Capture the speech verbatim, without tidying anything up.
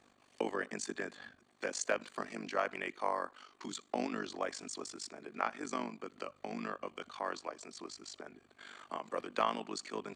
over an incident that stemmed from him driving a car whose owner's license was suspended. Not his own, but the owner of the car's license was suspended. Um, Brother Donald was killed in